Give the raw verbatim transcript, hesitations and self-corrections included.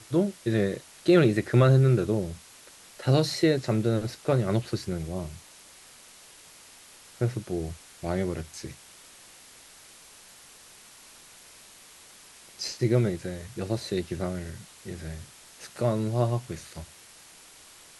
이제 게임을 이제 그만했는데도 다섯 시에 잠드는 습관이 안 없어지는 거야. 그래서 뭐 망해버렸지. 지금은 이제 여섯 시에 기상을 이제 습관화하고 있어.